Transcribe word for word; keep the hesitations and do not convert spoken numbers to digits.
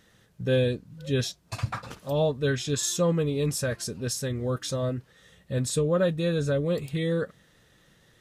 The just all there's just so many insects that this thing works on. And so what I did is I went here,